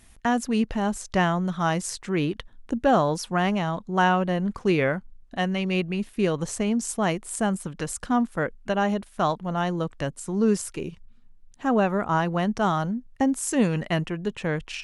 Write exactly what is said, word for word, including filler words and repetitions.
As we passed down the high street, the bells rang out loud and clear, and they made me feel the same slight sense of discomfort that I had felt when I looked at Zaluski. However, I went on, and soon entered the church.